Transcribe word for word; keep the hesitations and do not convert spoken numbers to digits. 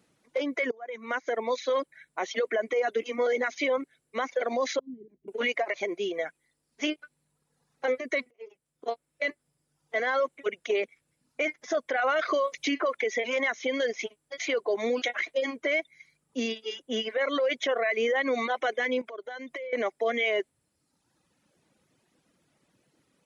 veinte lugares más hermosos, así lo plantea Turismo de Nación, más hermosos de la República Argentina. Sí, porque esos trabajos, chicos, que se viene haciendo en silencio con mucha gente y, y verlo hecho realidad en un mapa tan importante nos pone